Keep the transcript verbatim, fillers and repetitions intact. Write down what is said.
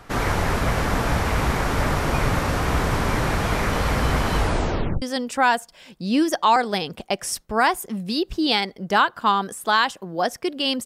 And trust, use our link expressvpn.com slash what's good games